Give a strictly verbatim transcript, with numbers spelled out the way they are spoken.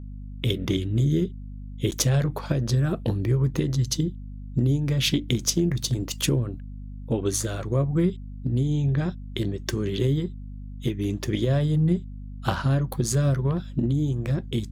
ediini ye, eki arikuhagira omu by'obutegyeki ningashi ekindi kintu kyona, obuzaarwa bwe ninga emiturire ye, ebintu byayine, ahu arikuzaarwa ninga